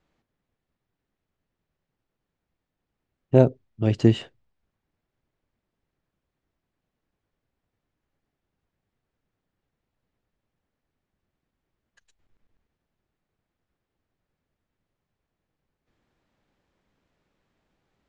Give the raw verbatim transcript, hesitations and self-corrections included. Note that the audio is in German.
Ja, richtig.